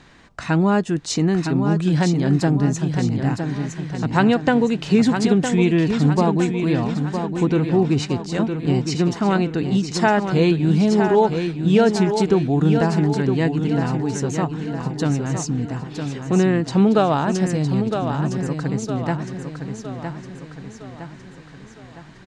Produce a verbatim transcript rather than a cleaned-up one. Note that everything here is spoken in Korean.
강화 조치는 지금 무기한 연장된 상태입니다. 방역 당국이 계속 지금 주의를 당부하고 있고요. 보도를 보고 계시겠죠? 예, 지금 상황이 또 이 차 대유행으로 이어질지도 모른다 하는 그런 이야기들이 나오고 있어서 걱정이 많습니다. 오늘 전문가와 자세한 이야기 나눠보도록 하겠습니다.